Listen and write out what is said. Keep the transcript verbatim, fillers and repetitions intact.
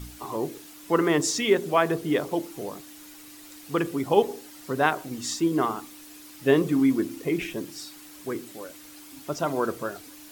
hope. What a man seeth, why doth he yet hope for? But if we hope for that we see not, then do we with patience wait for it. Let's have a word of prayer.